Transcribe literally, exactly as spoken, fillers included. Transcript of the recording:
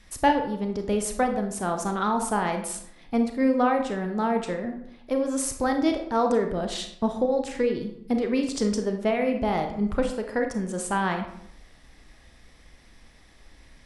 Spout even did they spread themselves on all sides, and grew larger and larger. It was a splendid elder bush, a whole tree, and it reached into the very bed and pushed the curtains aside.